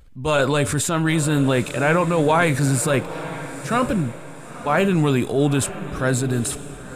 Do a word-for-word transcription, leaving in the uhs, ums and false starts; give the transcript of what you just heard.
But like for some reason, like, and I don't know why, because it's like Trump and Biden were the oldest presidents